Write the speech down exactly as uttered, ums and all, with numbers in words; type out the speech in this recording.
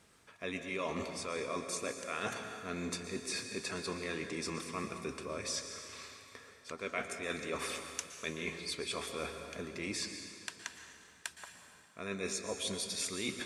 L E D on, so I'll select that, and it, it turns on the L E Ds on the front of the device. So I'll go back to the L E D off menu, switch off the L E Ds. And then there's options to sleep.